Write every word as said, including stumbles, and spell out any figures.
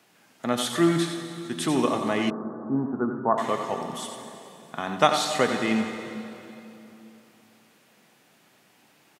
And I've screwed the tool that I've made into the spark plug holes, and that's threaded in